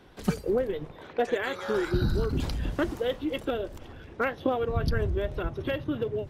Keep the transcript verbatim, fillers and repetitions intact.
Wait a minute. That's actually the worst. That's, that's, it's a, that's why we don't like transvestites. It's actually the